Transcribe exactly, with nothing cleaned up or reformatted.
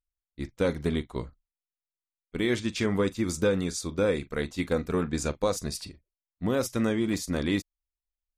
И так далеко. Прежде чем войти в здание суда и пройти контроль безопасности, мы остановились на лестнице.